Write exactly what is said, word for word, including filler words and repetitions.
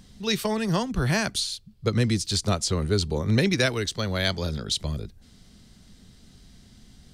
phoning home, perhaps, but maybe it's just not so invisible. And maybe that would explain why Apple hasn't responded.